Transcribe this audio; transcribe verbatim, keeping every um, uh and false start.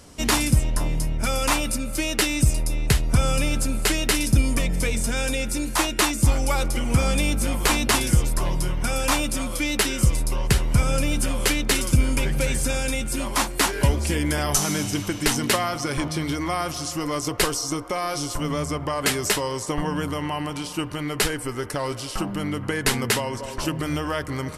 Hundreds and fifties, hundreds and fifties, them big face hundreds and fifties. So I do hundreds and fifties, hundreds and fifties, hundreds and fifties, them big face hundreds and fifties. Okay, now hundreds and fifties and fives, I hit changing lives. Just realize her purse is her thighs, just realize her body is closed. Don't worry, the mama just stripping to pay for the college, just stripping the bait and the ballers, stripping the rack and them.